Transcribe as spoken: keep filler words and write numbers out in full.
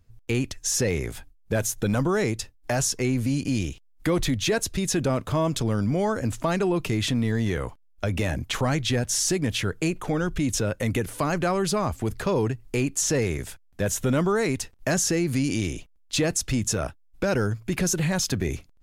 eight save. That's the number eight, S A V E. Go to jets pizza dot com to learn more and find a location near you. Again, try Jet's signature eight-corner pizza and get five dollars off with code eight save. That's the number eight, S A V E. Jet's Pizza. Better because it has to be.